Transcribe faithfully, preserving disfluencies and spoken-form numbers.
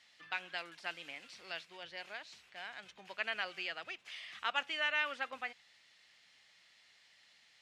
Banc dels Aliments, les dues R's que ens convoquen en el dia d'avui. A partir d'ara us acompanyem...